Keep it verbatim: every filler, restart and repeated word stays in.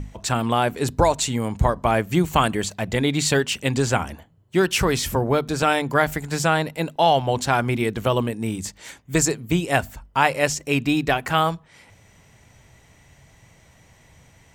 Time Live is brought to you in part by Viewfinder's Identity Search and Design. Your choice for web design, graphic design, and all multimedia development needs. Visit V F I S A D dot com